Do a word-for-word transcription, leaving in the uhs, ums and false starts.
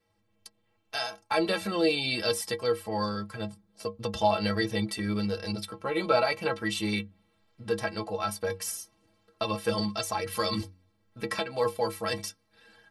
Uh, I'm definitely a stickler for kind of the, the plot and everything too, and the and the script writing, but I can appreciate the technical aspects of a film aside from the kind of more forefront.